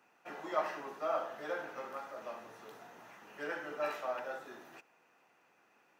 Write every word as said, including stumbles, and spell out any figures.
Bu yaşınızda belə bir hörmət adamlısınız, belə gözəl şahidəsiz.